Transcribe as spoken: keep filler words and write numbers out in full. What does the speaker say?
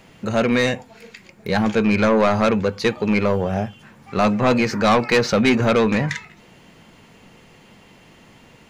घर में यहाँ पे मिला हुआ है, हर बच्चे को मिला हुआ है। लगभग इस गांव के सभी घरों में